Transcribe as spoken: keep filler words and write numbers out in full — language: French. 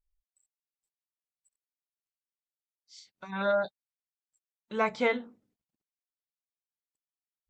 Euh, laquelle?